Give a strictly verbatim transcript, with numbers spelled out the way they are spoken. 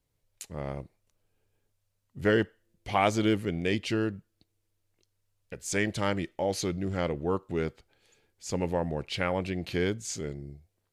Uh, very positive in nature. At the same time, he also knew how to work with some of our more challenging kids and